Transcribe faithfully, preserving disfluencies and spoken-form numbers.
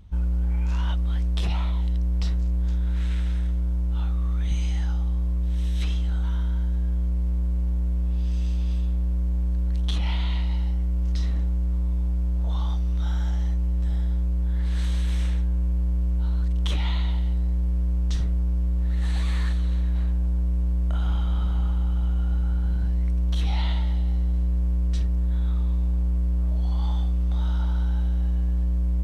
I'm a cat, a real feline. Cat, woman, a cat, a cat, woman.